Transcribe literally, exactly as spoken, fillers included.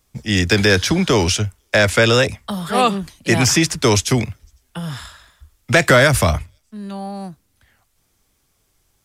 i den der tundåse er faldet af. Oh, oh. Det er ja. den sidste dåse tun. Oh. Hvad gør jeg, far? No.